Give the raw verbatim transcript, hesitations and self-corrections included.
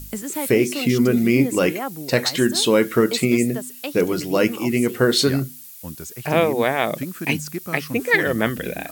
Es ist halt fake so human meat, like Lehrbuch, textured weißt du? soy protein that was like eating a person. Ja. Und das echte oh, Leben wow. fing für den Skipper I, I schon think I remember that.